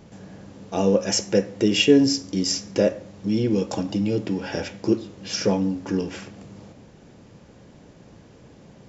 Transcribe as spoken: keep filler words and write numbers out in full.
Our expectations is that we will continue to have good strong growth